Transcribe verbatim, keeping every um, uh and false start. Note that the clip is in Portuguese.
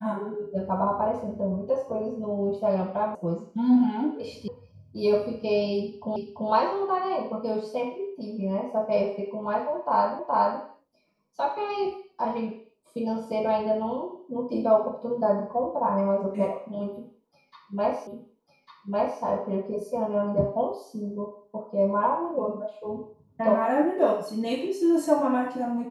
E acabava aparecendo então, muitas coisas no Instagram para coisas. Uhum. E eu fiquei com, com mais vontade ainda, porque eu sempre tive, né? Só que aí eu fiquei com mais vontade, vontade. Só que aí a gente, financeiro, ainda não, não tive a oportunidade de comprar, né? Mas eu quero muito. Mas, mas sabe, eu creio que esse ano eu ainda consigo, porque é maravilhoso, achou? É maravilhoso. E nem precisa ser uma máquina muito